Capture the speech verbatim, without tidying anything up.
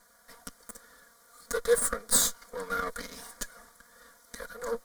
The difference will now be to get an open